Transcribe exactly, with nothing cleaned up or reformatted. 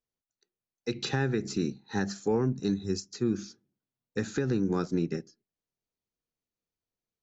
A cavity had formed in his tooth; a filling was needed.